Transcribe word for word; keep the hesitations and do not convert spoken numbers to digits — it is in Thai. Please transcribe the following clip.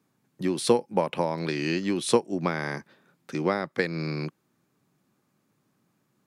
ยูโซะบ่อทองหรือยูโซะอุมาถือว่าเป็น